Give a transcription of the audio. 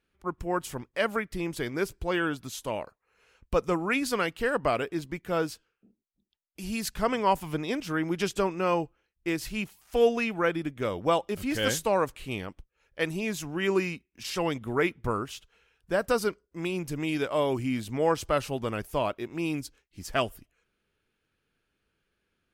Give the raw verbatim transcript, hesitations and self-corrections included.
reports from every team saying this player is the star. But the reason I care about it is because he's coming off of an injury, and we just don't know, is he fully ready to go? Well, if okay. he's the star of camp and he's really showing great burst, that doesn't mean to me that, oh, he's more special than I thought. It means he's healthy.